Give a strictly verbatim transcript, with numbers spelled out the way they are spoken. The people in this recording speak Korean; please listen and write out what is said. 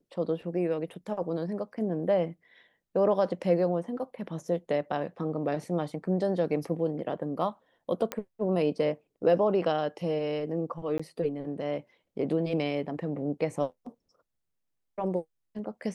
저도 조기 유학이 좋다고는 생각했는데 여러 가지 배경을 생각해 봤을 때 말 방금 말씀하신 금전적인 부분이라든가 어떻게 보면 이제 외벌이가 되는 거일 수도 있는데 이제 누님의 남편분께서 그런 부분 생각했을